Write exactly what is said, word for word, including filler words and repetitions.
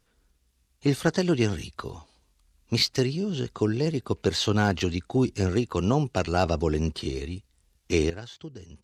Il fratello di Enrico, misterioso e collerico personaggio di cui Enrico non parlava volentieri, era studente.